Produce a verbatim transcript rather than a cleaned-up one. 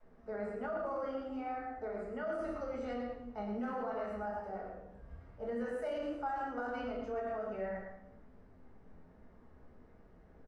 There is no bullying here, there is no seclusion, and no one is left out. It is a safe, fun, loving, and joyful here.